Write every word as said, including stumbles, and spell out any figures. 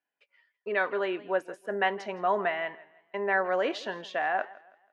you know, it really was a cementing moment in their relationship.